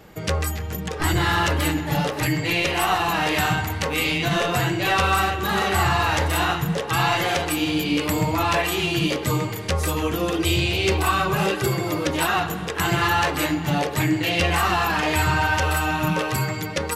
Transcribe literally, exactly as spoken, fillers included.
Khanderaya